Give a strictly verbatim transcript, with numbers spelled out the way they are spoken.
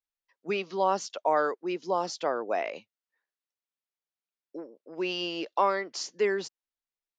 we've lost our we've lost our way. W- We aren't there's